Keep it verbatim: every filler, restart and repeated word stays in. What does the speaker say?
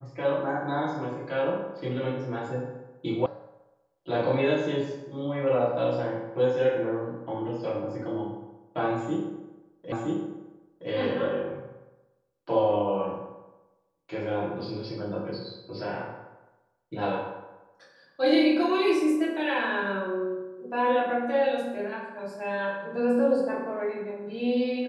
Es caro, na- nada se me hace caro, simplemente se me hace igual. La comida sí es muy barata, o sea, puedes ir a comer un- a un restaurante así como fancy, así, Ajá. eh, por, que serán doscientos cincuenta pesos, o sea, nada. Oye, ¿y cómo le hiciste para, mm, para la parte del hospedaje? O sea, ¿empezaste a buscar por Airbnb